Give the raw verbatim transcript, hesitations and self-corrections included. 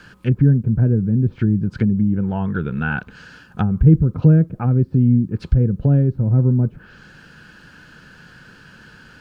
if you're in competitive industries, it's going to be even longer than that. Um, pay-per-click, obviously, it's pay-to-play, so however much